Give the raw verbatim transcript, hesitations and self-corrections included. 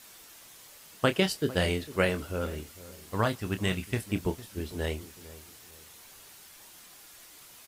My guest today is Graham Hurley, a writer with nearly fifty books to his name.